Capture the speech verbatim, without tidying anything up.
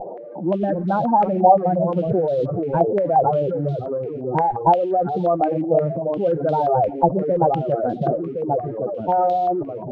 lament not having more money for toys. I feel that way. I, I would love some more money for toys that I like. I think they might be different. Um,